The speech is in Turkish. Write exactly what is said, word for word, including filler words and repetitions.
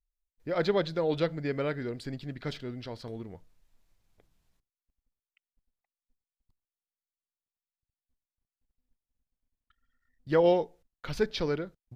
Ya acaba cidden olacak mı diye merak ediyorum. Seninkini birkaç gün ödünç alsam olur mu? Ya o kaset çaları